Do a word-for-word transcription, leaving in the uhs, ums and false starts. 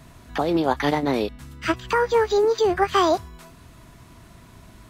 と意味わからない。初登場時にじゅうごさい。